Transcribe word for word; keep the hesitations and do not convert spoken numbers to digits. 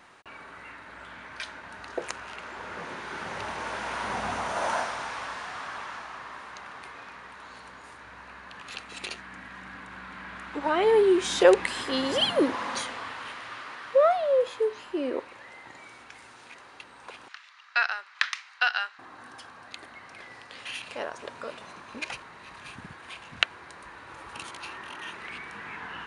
Why are you so cute? Why are you so cute? Uh-uh. Uh-uh. Okay, that's not good.